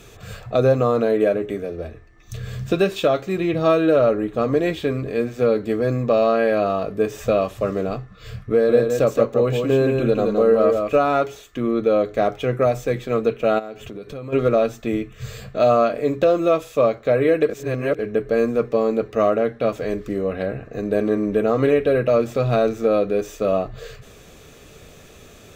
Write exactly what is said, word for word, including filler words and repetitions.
other non-idealities as well. So this Shakli-Reed-Hall uh, recombination is uh, given by uh, this uh, formula, where, where it's, it's uh, proportional, proportional to the number, number of traps, to the capture cross-section of the traps, to the thermal velocity. Uh, in terms of uh, carrier dependence, it depends upon the product of N P over here. And then in denominator, it also has uh, this uh,